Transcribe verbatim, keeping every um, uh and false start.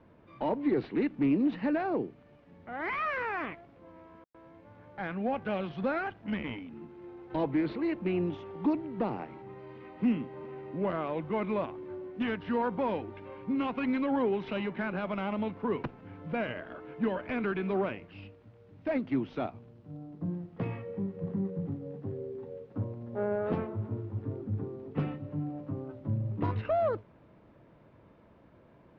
Obviously, it means hello. Ah! And what does that mean? Obviously, it means goodbye. Hmm. Well, good luck. It's your boat. Nothing in the rules say you can't have an animal crew. There. You're entered in the race. Thank you, sir.